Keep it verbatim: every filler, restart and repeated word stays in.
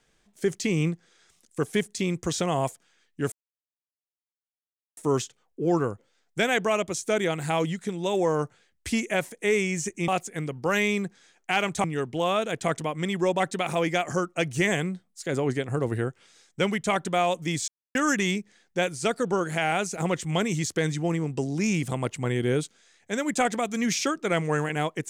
fifteen for fifteen percent off your first order. Then I brought up a study on how you can lower P F As in thoughts in the brain, atom in your blood. I talked about mini robot, talked about how he got hurt again. This guy's always getting hurt over here. Then we talked about the security that Zuckerberg has, how much money he spends. You won't even believe how much money it is. And then we talked about the new shirt that I'm wearing right now. It's